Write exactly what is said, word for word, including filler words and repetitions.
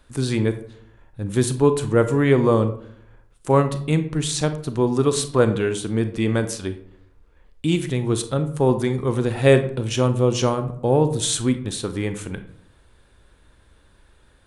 the zenith, and visible to reverie alone, formed imperceptible little splendors amid the immensity. Evening was unfolding over the head of Jean Valjean all the sweetness of the infinite.